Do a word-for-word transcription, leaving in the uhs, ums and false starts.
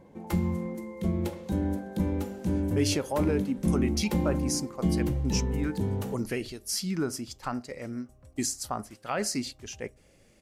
Welche Rolle die Politik bei diesen Konzepten spielt und welche Ziele sich Tante M bis zwanzig dreißig gesteckt